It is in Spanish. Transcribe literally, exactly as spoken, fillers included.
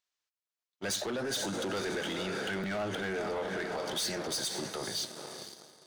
La Escuela de Escultura de Berlín reunió alrededor de cuatrocientos escultores.